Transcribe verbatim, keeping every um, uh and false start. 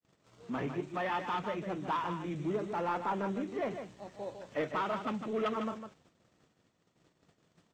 Mahigit pa yata sa isang daan libo yung talata ng Biblia. Opo. Eh para sampu lang ang